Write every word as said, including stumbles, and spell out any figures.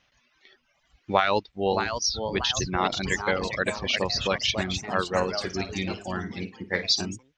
Wild wolves, Wild which did not undergo artificial selection, are relatively uniform in comparison.